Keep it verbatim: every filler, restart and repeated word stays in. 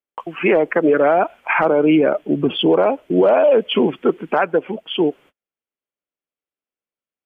وفيها كاميرا حرارية وبالصورة، وتشوف تتعدى فوق سوق